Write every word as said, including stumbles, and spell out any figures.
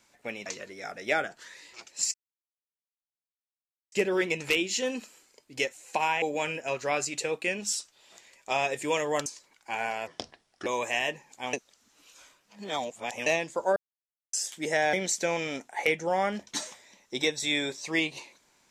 when he yada yada yada. Skittering Invasion, you get five oh one Eldrazi tokens. Uh, if you want to run, uh, go ahead. I don't know. Then for artists, we have Dreamstone Hadron. It gives you three